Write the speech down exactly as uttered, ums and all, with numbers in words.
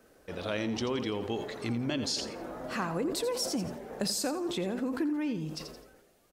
That I enjoyed your book immensely. How interesting. A soldier who can read.